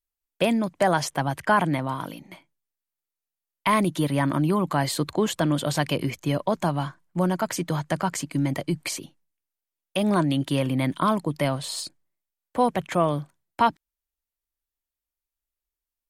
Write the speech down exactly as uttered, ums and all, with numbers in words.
Pennut pelastavat karnevaalinne. Äänikirjan on julkaissut kustannusosakeyhtiö Otava vuonna kaksituhattakaksikymmentäyksi. Englanninkielinen alkuteos Paw Patrol, Pup